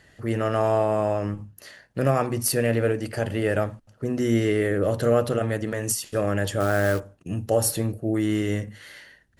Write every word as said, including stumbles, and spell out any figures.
Qui non ho, non ho ambizioni a livello di carriera, quindi ho trovato la mia dimensione, cioè un posto in cui